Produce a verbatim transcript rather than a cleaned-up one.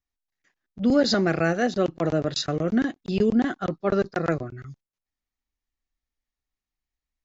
Dues amarrades al port de Barcelona i una al port de Tarragona.